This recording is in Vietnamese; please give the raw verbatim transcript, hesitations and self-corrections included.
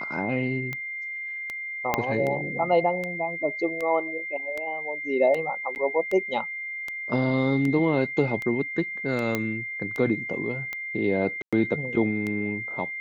Phải, Đó, tôi thấy năm nay đang đang tập trung ôn những cái ờ, môn gì đấy, bạn học robotics nhỉ? ờ, đúng rồi, tôi học robotics, uh, ngành cơ điện tử á. Thì ờ, tôi tập Ừ. trung học